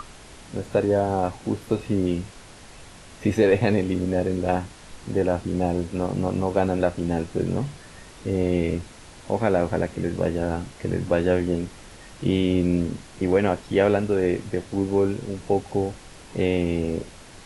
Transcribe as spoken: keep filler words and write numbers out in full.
No estaría justo si, si se dejan eliminar en la de la final, no, no, no ganan la final, pues, ¿no? Eh, ojalá, ojalá que les vaya, que les vaya bien. Y, y bueno, aquí hablando de, de fútbol un poco, eh,